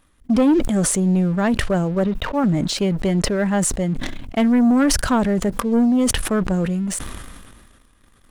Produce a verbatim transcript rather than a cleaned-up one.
Dame Ilse knew right well what a torment she had been to her husband, and remorse caught her the gloomiest forebodings.